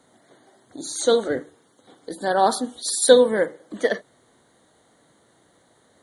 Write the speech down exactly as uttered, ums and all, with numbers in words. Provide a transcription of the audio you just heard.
Silver. Isn't that awesome? Silver.